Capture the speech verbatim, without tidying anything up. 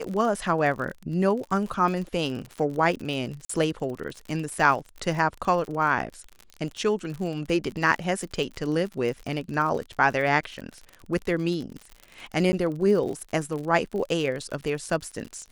It was, however, no uncommon thing for white men, slaveholders in the South, to have colored wives and children whom they did not hesitate to live with and acknowledge by their actions, with their means, and in their wills as the rightful heirs of their substance,